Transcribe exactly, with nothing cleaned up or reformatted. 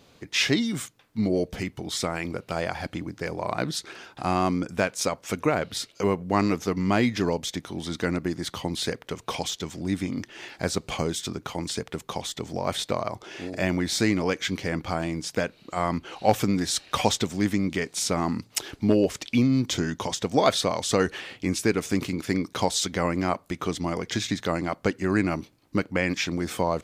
achieve more people saying that they are happy with their lives, um, that's up for grabs. One of the major obstacles is going to be this concept of cost of living as opposed to the concept of cost of lifestyle. Mm. And we've seen election campaigns that um, often this cost of living gets um, morphed into cost of lifestyle. So instead of thinking thing, costs are going up because my electricity is going up, but you're in a McMansion with five